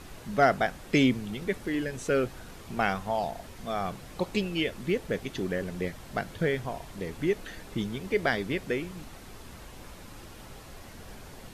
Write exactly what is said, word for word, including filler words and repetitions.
và bạn tìm những cái freelancer mà họ uh, có kinh nghiệm viết về cái chủ đề làm đẹp, bạn thuê họ để viết, thì những cái bài viết đấy